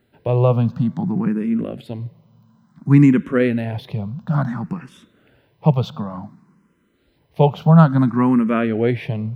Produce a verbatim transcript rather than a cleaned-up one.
by loving people the way that He loves them. We need to pray and ask Him, God, help us. Help us grow. Folks, we're not going to grow in evaluation